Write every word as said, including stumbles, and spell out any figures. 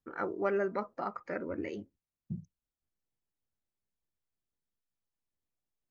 أو- ولا البط اكتر ولا ايه؟